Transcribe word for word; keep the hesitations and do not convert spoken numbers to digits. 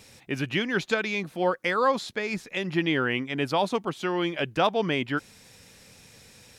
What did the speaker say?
is a junior studying for aerospace engineering and is also pursuing a double major